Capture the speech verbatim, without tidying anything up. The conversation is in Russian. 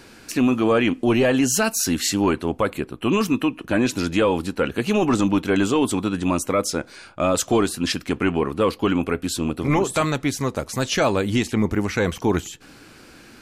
Если мы говорим о реализации всего этого пакета, то нужно тут, конечно же, дьявол в деталях. Каким образом будет реализовываться вот эта демонстрация а, скорости на щитке приборов? Да, в школе мы прописываем это в Ну, там написано так. Сначала, если мы превышаем скорость